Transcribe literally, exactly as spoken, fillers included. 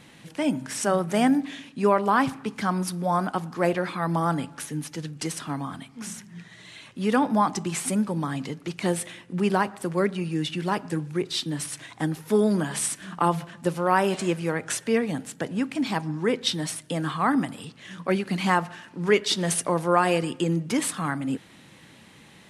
things. So then your life becomes one of greater harmonics instead of disharmonics. You don't want to be single-minded because we like the word you use. You like the richness and fullness of the variety of your experience. But you can have richness in harmony, or you can have richness or variety in disharmony.